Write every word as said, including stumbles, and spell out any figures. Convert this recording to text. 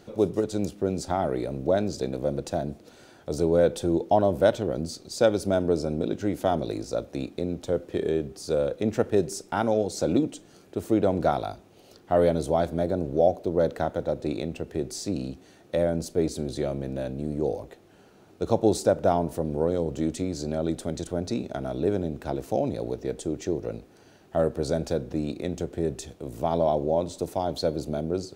With Britain's Prince Harry on Wednesday, November tenth, as they were to honour veterans, service members and military families at the Intrepid's, uh, Intrepid's annual Salute to Freedom Gala. Harry and his wife Meghan walked the red carpet at the Intrepid Sea Air and Space Museum in uh, New York. The couple stepped down from royal duties in early twenty twenty and are living in California with their two children. Harry presented the Intrepid Valor Awards to five service members